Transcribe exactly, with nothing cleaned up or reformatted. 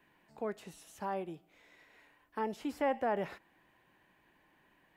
Courtier Society. And she said that